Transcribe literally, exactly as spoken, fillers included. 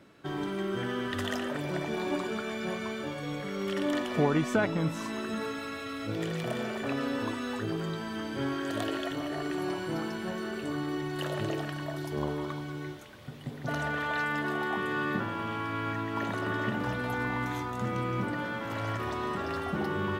forty seconds.